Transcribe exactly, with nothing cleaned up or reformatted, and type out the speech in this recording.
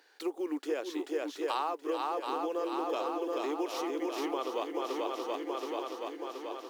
চিত্রকূল উঠে আসে আ ব্রহ্মণাল লোকা দেবর্ষি মানবা